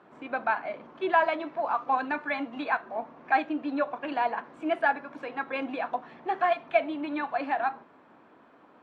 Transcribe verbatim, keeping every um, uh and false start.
Si babae, kilala niyo po ako na friendly ako. Kahit hindi niyo ako kilala, sinasabi ko po sa inyo na friendly ako, na kahit kanino niyo ako iharap,